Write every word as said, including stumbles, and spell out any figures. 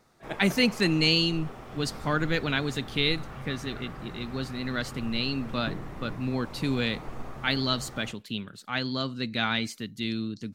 I think the name was part of it when I was a kid because it, it, it was an interesting name, but but more to it, I love special teamers. I love the guys that do the